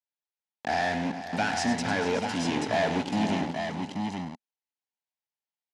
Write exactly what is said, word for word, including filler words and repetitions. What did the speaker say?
Um, that's entirely up to you. Uh, we can even, uh, we can even